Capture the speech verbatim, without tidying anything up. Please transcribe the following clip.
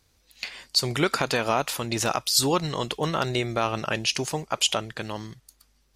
Zum Glück hat der Rat von dieser absurden und unannehmbaren Einstufung Abstand genommen.